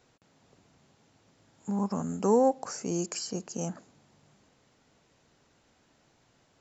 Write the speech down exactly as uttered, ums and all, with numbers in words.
бурундук фиксики